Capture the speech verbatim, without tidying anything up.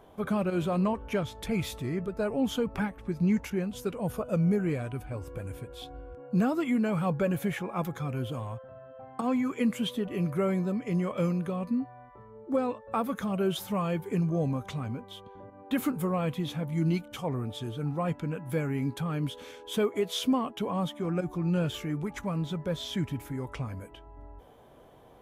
Avocados are not just tasty, but they're also packed with nutrients that offer a myriad of health benefits. Now that you know how beneficial avocados are, are you interested in growing them in your own garden? Well, avocados thrive in warmer climates. Different varieties have unique tolerances and ripen at varying times, so it's smart to ask your local nursery which ones are best suited for your climate.